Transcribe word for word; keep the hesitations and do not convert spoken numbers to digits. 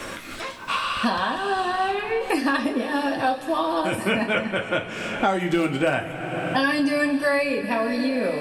Hi. Yeah, applause. How are you doing today? I'm doing great. How are you?